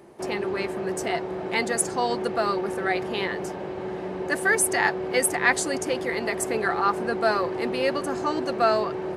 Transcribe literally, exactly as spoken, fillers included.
hand away from the tip and just hold the bow with the right hand. The first step is to actually take your index finger off of the bow and be able to hold the bow